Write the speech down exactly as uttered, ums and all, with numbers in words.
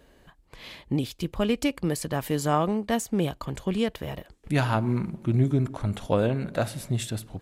Nicht die Politik müsse dafür sorgen, dass mehr kontrolliert werde. Wir haben genügend Kontrollen, das ist nicht das Problem.